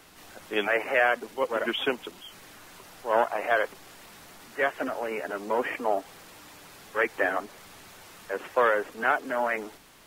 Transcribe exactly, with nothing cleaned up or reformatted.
And I had what were your symptoms? Well, I had a, definitely an emotional breakdown as far as not knowing